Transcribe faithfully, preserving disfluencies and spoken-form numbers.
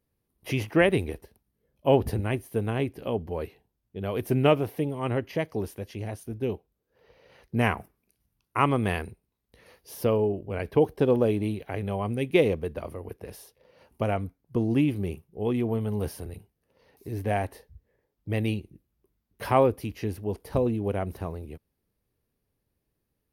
she's dreading it. Oh, tonight's the night. Oh, boy. You know, it's another thing on her checklist that she has to do. Now, I'm a man. So when I talk to the lady, I know I'm the gay bedover with this. But I'm, believe me, all you women listening, is that many college teachers will tell you what I'm telling you.